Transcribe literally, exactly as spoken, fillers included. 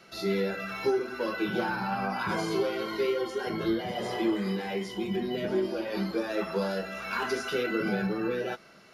Yeah, who the fuck are y'all? I swear it feels like the last few nights we've been everywhere and back, but I just can't remember it.